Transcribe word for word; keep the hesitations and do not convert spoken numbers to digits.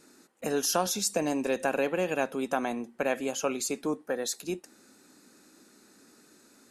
Els socis tenen dret a rebre gratuïtament, prèvia sol·licitud per escrit,